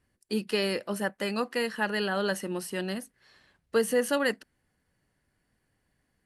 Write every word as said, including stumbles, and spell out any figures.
y que, o sea, tengo que dejar de lado las emociones, pues es sobre